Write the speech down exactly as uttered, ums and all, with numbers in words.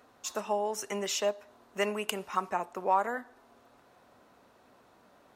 the holes in the ship, then we can pump out the water.